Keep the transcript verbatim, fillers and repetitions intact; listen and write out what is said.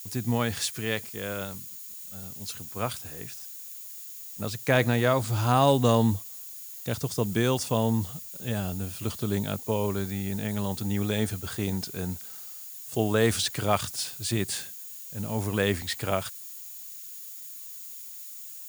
wat dit mooie gesprek uh, uh, ons gebracht heeft. En als ik kijk naar jouw verhaal, dan krijg ik toch dat beeld van ja, de vluchteling uit Polen die in Engeland een nieuw leven begint en vol levenskracht zit en overlevingskracht.